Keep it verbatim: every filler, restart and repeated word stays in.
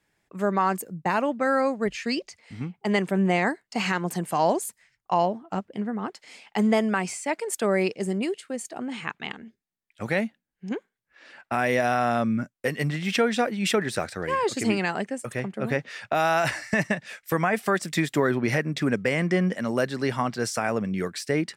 Vermont's Brattleboro Retreat, mm-hmm. and then from there to Hamilton Falls, all up in Vermont. And then my second story is a new twist on the Hat Man. Okay. Mm-hmm. I um and, and did you show your socks? You showed your socks already. Yeah, I was okay, just hanging we, out like this. Okay, okay. Uh, for my first of two stories, we'll be heading to an abandoned and allegedly haunted asylum in New York State.